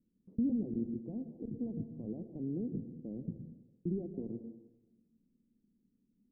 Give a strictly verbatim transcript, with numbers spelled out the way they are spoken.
L'analítica és l'escola que més pes li atorga.